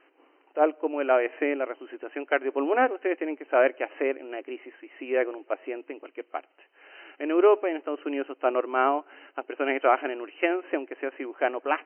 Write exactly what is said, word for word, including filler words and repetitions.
tal como el A B C, la resucitación cardiopulmonar, ustedes tienen que saber qué hacer en una crisis suicida con un paciente en cualquier parte. En Europa y en Estados Unidos eso está normado. Las personas que trabajan en urgencia, aunque sea cirujano plástico,